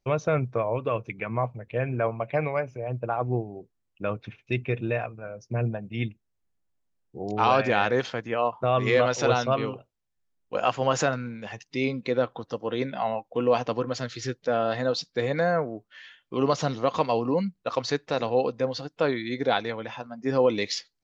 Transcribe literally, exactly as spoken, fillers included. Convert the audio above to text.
مثلا تقعدوا او تتجمعوا في مكان، لو مكان واسع يعني تلعبوا. لو تفتكر لعبة اسمها المنديل، اه دي عارفها دي، اه اللي هي وصل مثلا وصل. بيبقوا وقفوا مثلا حتتين كده طابورين، او كل واحد طابور مثلا فيه ستة هنا وستة هنا، ويقولوا مثلا الرقم او لون رقم ستة، لو هو قدامه ستة يجري عليه، واللي يلحق المنديل هو اللي يكسب.